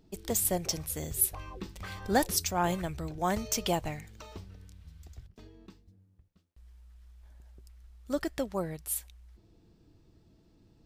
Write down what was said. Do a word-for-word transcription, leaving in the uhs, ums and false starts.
Write the sentences. Let's try number one together. Look at the words.